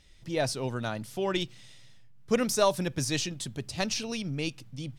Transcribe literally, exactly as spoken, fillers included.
P S over nine forty. Put himself in a position to potentially make the